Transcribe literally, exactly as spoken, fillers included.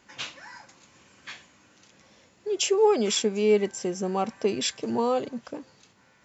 ничего не шевелится из за мартышки маленькая